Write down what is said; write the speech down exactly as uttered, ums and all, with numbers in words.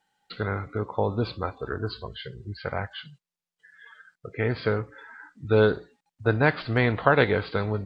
It's going to go call this method or this function, reset action. Okay, so the the next main part, I guess, then would